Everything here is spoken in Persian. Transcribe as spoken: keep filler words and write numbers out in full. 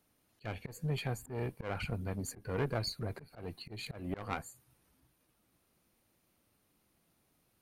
کرکس نشسته درخشاندنی ستاره در صورت فلکی شلیاق است.